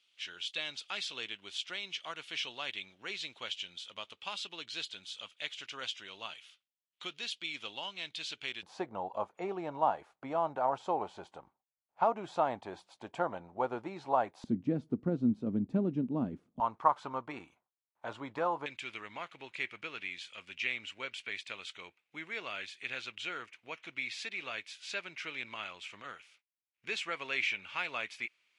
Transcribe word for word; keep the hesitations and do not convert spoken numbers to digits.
stands isolated with strange artificial lighting, raising questions about the possible existence of extraterrestrial life. Could this be the long-anticipated signal of alien life beyond our solar system? How do scientists determine whether these lights suggest the presence of intelligent life on Proxima b? As we delve into the remarkable capabilities of the James Webb Space Telescope, we realize it has observed what could be city lights seven trillion miles from Earth. This revelation highlights the